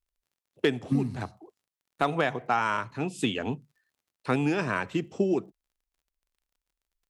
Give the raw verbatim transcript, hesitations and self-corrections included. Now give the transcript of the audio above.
เป็นพูดแบบทั้งแววตาทั้งเสียงทั้งเนื้อหาที่พูด